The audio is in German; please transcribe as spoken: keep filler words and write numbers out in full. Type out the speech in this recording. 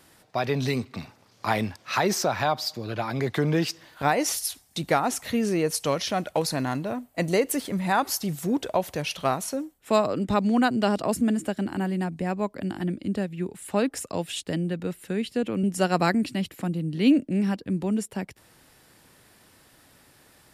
bei den Linken. Ein heißer Herbst wurde da angekündigt. Reißt die Gaskrise jetzt Deutschland auseinander? Entlädt sich im Herbst die Wut auf der Straße? Vor ein paar Monaten, da hat Außenministerin Annalena Baerbock in einem Interview Volksaufstände befürchtet. Und Sarah Wagenknecht von den Linken hat im Bundestag